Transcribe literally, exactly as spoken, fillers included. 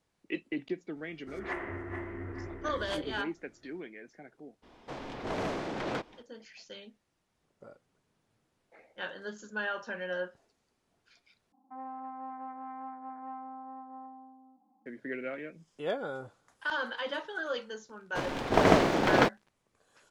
it, it gets the range of motion. It's like, a little bit, the yeah. waist that's doing it. It's kind of cool. It's interesting. But. Yeah, and this is my alternative. Have you figured it out yet? Yeah. Um, I definitely like this one better.